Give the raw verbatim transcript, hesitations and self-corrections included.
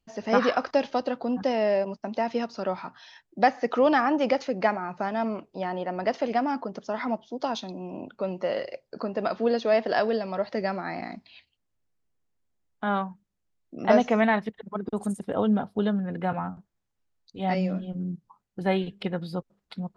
بس فهي دي صح. أكتر فترة كنت مستمتعة فيها بصراحة. بس كورونا عندي جات في الجامعة، فأنا م يعني لمّا جات في الجامعة كنت بصراحة مبسوطة عشان كنت كنت مقفولة شوية في الأول لمّا رُحت جامعة يعني. اه انا بس. كمان على فكرة برضو كنت في الاول مقفولة من الجامعة، أيوه. يعني زي كده بالظبط، ما